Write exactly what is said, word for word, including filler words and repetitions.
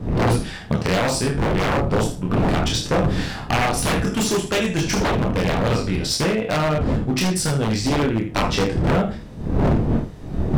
Материала се проявява доста добри качества. А, след като са успели да счупят материала, разбира се, а, учените са анализирали парчетата